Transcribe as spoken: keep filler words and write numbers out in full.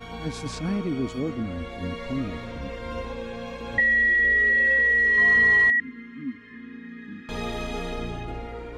The society was organized in the twentieth century.